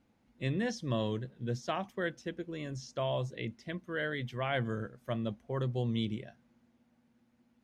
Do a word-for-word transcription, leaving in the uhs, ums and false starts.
In this mode, the software typically installs a temporary driver from the portable media.